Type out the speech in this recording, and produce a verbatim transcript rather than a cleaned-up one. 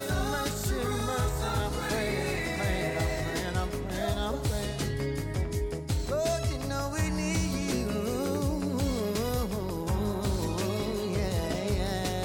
Mercy, mercy, I'm praying, praying, I'm praying, I'm praying, I'm praying. Lord, you know we need you.